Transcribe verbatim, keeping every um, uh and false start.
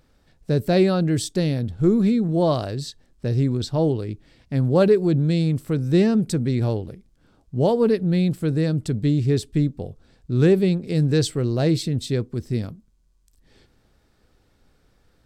that they understand who He was, that He was holy, and what it would mean for them to be holy. What would it mean for them to be His people, living in this relationship with Him?